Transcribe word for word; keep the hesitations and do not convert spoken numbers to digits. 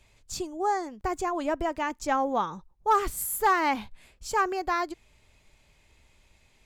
请问大家我要不要跟他交往？哇塞，下面大家就